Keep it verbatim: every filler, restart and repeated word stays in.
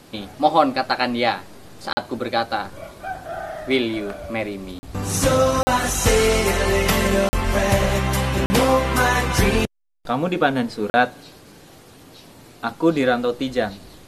Nih, mohon katakan ya saat ku berkata, will you marry me? Kamu di Pandan Surat, aku di Rantau Tijang.